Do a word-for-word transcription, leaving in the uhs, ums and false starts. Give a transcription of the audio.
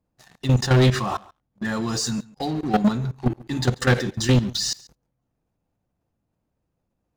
In Tarifa, there was an old woman who interpreted dreams.